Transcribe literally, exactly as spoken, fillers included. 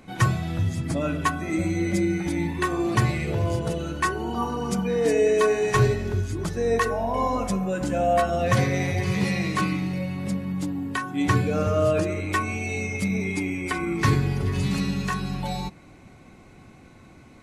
स्मृति दुनिया डूबे उसे कौन बचाए, चिंगारी